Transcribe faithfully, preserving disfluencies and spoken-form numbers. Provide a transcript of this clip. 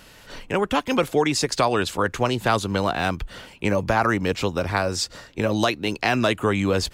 You know, we're talking about forty-six dollars for a twenty thousand milliamp, you know, battery, Mitchell, that has, you know, Lightning and micro U S